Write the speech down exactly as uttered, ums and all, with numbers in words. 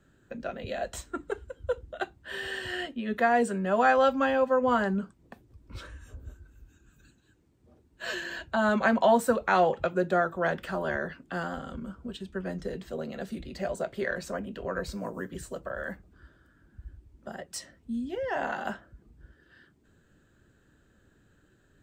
haven't done it yet. You guys know I love my over one. Um, I'm also out of the dark red color, um, which has prevented filling in a few details up here. So I need to order some more ruby slipper. But yeah.